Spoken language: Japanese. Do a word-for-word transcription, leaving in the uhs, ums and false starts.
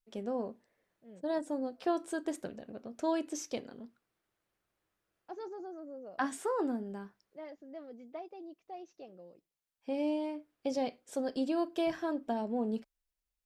けど、うん。それはその共通テストみたいなこと？統一試験なの？あ、そうそうそうそうそうそう。あ、そうなんだ。で、そでも、じ大体肉体試験が多い。へえ。え、じゃあ、その医療系ハンターも肉